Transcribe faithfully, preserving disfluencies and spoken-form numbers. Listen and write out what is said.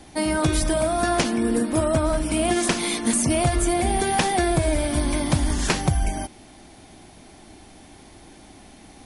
Что любовь есть на свете.